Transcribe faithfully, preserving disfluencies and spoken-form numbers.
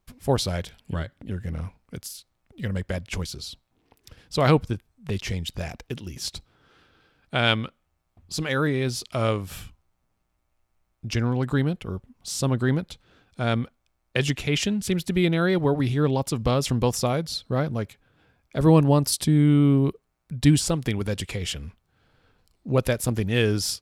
foresight, right? You're gonna it's you're gonna make bad choices. So I hope that they change that at least. Um, some areas of general agreement or some agreement. Um, education seems to be an area where we hear lots of buzz from both sides, right? Like everyone wants to do something with education. What that something is,